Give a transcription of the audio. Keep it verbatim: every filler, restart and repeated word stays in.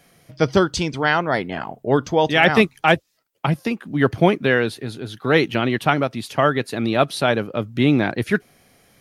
the thirteenth round right now or twelfth. Yeah, round. I think I I think your point there is is is great, Johnny. You're talking about these targets and the upside of of being that. If you're